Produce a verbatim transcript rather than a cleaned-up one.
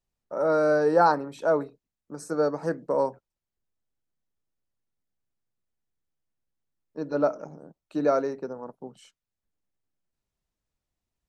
آه يعني مش قوي، بس ب- بحب اه. ايه ده؟ لا احكيلي عليه كده، معرفوش.